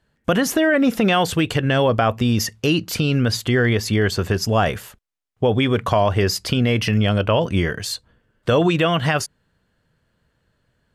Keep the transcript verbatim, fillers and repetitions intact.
But is there anything else we can know about these eighteen mysterious years of his life? What we would call his teenage and young adult years. Though we don't have